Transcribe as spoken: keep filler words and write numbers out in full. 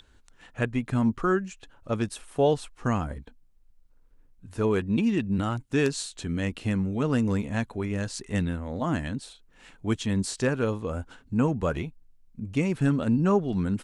had become purged of its false pride, though it needed not this to make him willingly acquiesce in an alliance, which instead of a nobody, gave him a nobleman